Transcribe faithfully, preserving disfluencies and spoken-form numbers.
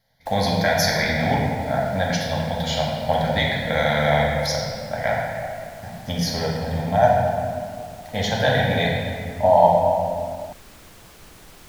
konzultáció indul, nem is tudom pontosan hanyadik, legalább tíz fölött vagyunk már, és hát eléggé a